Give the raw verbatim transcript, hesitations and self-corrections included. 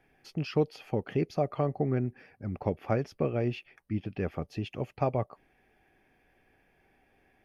Schutz vor Krebserkrankungen im Kopf-Hals-Bereich bietet der Verzicht auf Tabak.